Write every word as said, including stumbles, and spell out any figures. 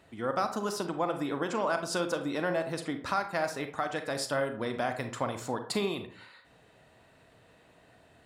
You're about to listen to one of the original episodes of the Internet History Podcast, a project I started way back in twenty fourteen.